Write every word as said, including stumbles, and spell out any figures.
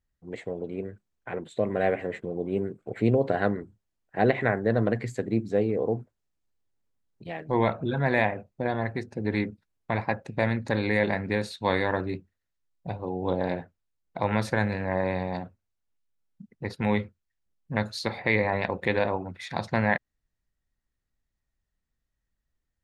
مش موجودين. على مستوى الملاعب احنا مش موجودين. وفي نقطة أهم، هل احنا عندنا مراكز تدريب زي أوروبا؟ يعني هو لا ملاعب ولا مراكز تدريب، ولا حتى فاهم انت اللي هي الأندية الصغيرة دي، أو أو مثلا آه، اسمه ايه، مراكز صحية يعني أو كده، أو مفيش أصلا.